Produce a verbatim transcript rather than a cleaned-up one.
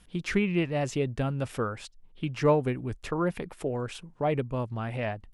He treated it as he had done the first. He drove it with terrific force right above my head.